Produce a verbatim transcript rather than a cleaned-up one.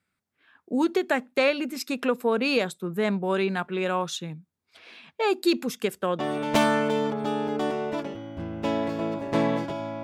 Ούτε τα τέλη της κυκλοφορίας του δεν μπορεί να πληρώσει. Εκεί που σκεφτόταν.